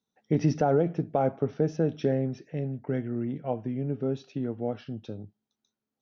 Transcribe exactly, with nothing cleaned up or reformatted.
It is directed by Professor James N. Gregory of the University of Washington.